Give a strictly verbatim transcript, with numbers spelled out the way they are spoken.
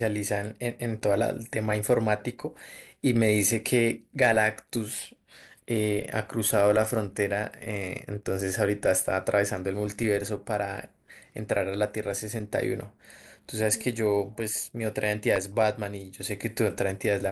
especializa en, en- en todo la- el tema informático y me dice que Galactus eh, ha cruzado la frontera, eh, entonces ahorita está atravesando el multiverso para entrar a la Tierra sesenta y uno. Tú sabes que yo, pues mi otra entidad es Batman y yo sé que tu otra entidad es la